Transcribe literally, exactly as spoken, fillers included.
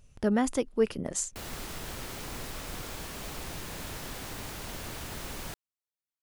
Domestic weakness.